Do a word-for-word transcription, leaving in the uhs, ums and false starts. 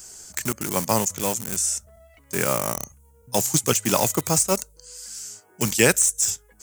Knüppel über den Bahnhof gelaufen ist, der auf Fußballspieler aufgepasst hat. Und jetzt